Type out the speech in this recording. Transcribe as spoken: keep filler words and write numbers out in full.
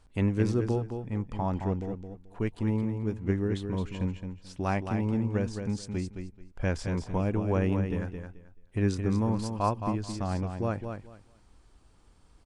invisible, imponderable, quickening with vigorous motion, slackening in rest and sleep, passing quite away in death. It is the most obvious sign of life.